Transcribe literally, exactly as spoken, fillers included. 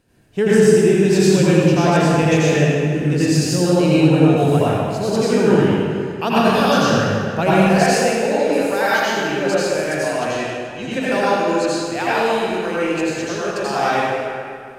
Here's this woman tries to conviction. This is still a winnable fight. So let's give it a read. On the contrary, by investing only a fraction of the U S defense budget, you can help lose valuable Ukrainians to turn the tide